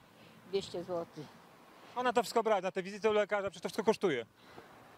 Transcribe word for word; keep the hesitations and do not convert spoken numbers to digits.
dwieście złotych. Ona to wszystko brać, na tę wizytę u lekarza, przecież to wszystko kosztuje.